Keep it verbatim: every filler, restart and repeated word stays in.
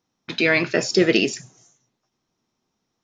during festivities.